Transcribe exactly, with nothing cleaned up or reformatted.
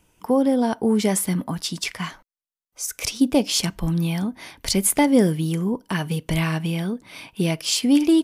kulila úžasem očička. Skřítek šapoměl představil vílu a vyprávěl, jak švihlík